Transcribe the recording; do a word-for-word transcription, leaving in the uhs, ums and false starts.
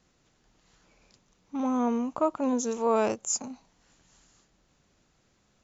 мама как называется